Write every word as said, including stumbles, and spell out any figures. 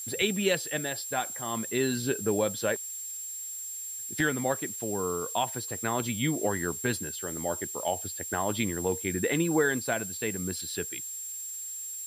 A B S M S dot com is the website. If you're in the market for office technology, you or your business are in the market for office technology, and you're located anywhere inside of the state of Mississippi,